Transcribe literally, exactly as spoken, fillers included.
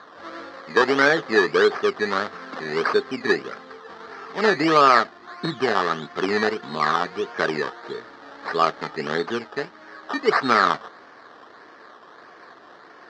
Godina je devetsto trideset druga. Ona je bila idealan primjer mlade karijotke, slatne tinejdžerke, čudesna